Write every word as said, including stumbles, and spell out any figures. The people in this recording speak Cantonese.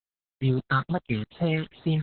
要搭乜嘢車先